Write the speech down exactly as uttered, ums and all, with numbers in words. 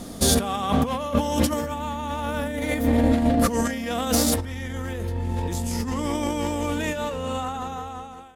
Unstoppable drive, Korea spirit is true.